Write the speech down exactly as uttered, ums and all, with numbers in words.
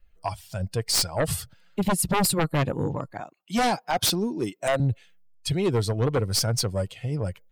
authentic self. If it's supposed to work out, it will work out. Yeah, absolutely. And to me, there's a little bit of a sense of like, hey, like